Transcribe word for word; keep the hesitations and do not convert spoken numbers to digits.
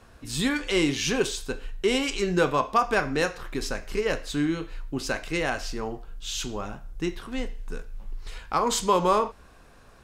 Dieu est juste et il ne va pas permettre que sa créature ou sa création soit détruite. En ce moment,